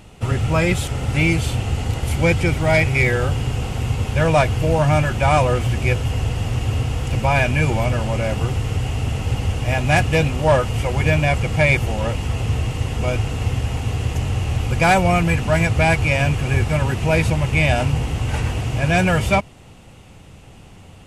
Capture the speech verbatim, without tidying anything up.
Replace these switches right here. They're like four hundred dollars to get to buy a new one or whatever. And that didn't work, so we didn't have to pay for it. But the guy wanted me to bring it back in because he was going to replace them again. And then there's some